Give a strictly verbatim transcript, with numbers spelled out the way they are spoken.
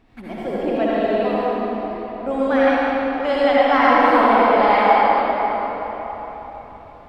หนังสือพิมพ์วันนี้รู้ไหมเดือนกันยายน